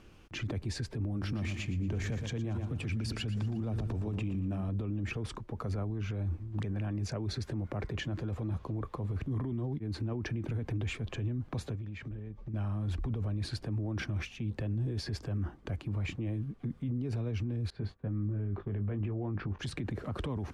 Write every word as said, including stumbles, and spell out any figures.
czyli taki system łączności. Doświadczenia chociażby sprzed dwóch lat powodzi na Dolnym Śląsku pokazały, że generalnie cały system oparty czy na telefonach komórkowych runął, więc nauczeni trochę tym doświadczeniem postawiliśmy na zbudowanie systemu łączności i ten system taki właśnie niezależny system, który będzie łączył wszystkich tych aktorów